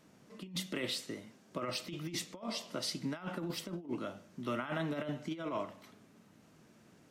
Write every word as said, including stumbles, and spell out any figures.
Quins preste, però estic dispost a signar el que vostè vulga, donant en garantia l'hort.